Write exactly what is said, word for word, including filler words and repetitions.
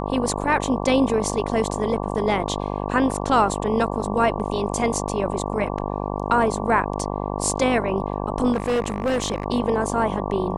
He was crouching dangerously close to the lip of the ledge, hands clasped and knuckles white with the intensity of his grip, eyes rapt, staring, upon the verge of worship even as I had been.